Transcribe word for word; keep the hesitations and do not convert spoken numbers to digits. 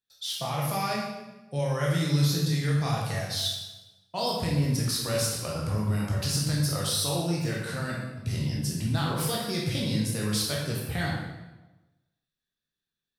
Spotify, or wherever you listen to your podcasts. All opinions expressed by the program participants are solely their current opinions and do not reflect the opinions of their respective parent